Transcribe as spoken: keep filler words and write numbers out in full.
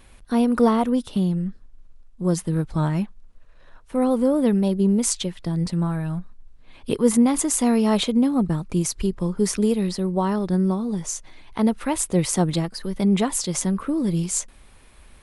"I am glad we came," was the reply, "for although there may be mischief done tomorrow, it was necessary I should know about these people whose leaders are wild and lawless, and oppress their subjects with injustice and cruelties."